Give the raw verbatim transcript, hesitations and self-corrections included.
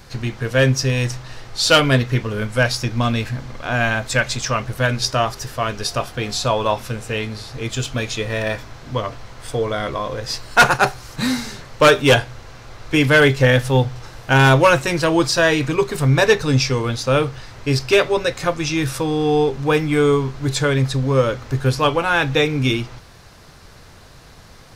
can be prevented. So many people have invested money uh, to actually try and prevent stuff, to find the stuff being sold off and things. It just makes your hair, well, fall out like this. But yeah, be very careful. Uh, one of the things I would say, if you're looking for medical insurance though, is get one that covers you for when you're returning to work, because like when I had dengue,